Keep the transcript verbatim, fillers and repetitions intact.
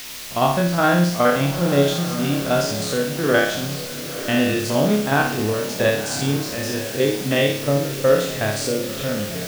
Oftentimes, our inclinations lead us in certain directions, and it is only afterwards that it seems as if fate may from the first have so determined it.